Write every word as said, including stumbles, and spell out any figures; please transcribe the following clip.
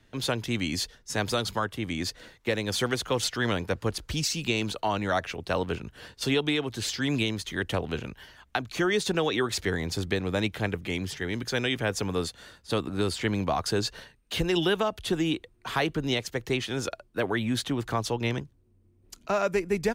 Samsung T Vs, Samsung Smart T Vs, getting a service called StreamLink that puts P C games on your actual television. So you'll be able to stream games to your television. I'm curious to know what your experience has been with any kind of game streaming, because I know you've had some of those so those streaming boxes. Can they live up to the hype and the expectations that we're used to with console gaming? Uh, they, they definitely